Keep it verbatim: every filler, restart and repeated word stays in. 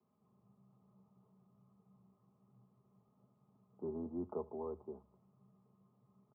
Перейди к оплате.